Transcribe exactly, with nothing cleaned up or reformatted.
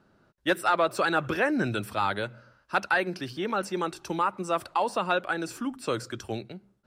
Jetzt aber zu einer brennenden Frage. Hat eigentlich jemals jemand Tomatensaft außerhalb eines Flugzeugs getrunken?